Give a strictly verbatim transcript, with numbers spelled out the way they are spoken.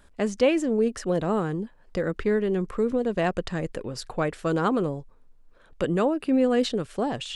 As days and weeks went on, there appeared an improvement of appetite that was quite phenomenal, but no accumulation of flesh.